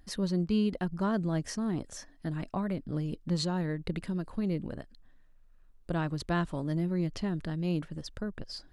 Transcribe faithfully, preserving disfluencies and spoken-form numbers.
This was indeed a godlike science, and I ardently desired to become acquainted with it. But I was baffled in every attempt I made for this purpose,